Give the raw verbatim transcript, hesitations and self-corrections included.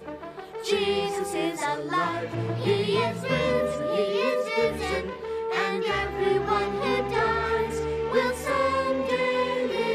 Jesus is alive, he is risen, he is risen, and everyone who dies will someday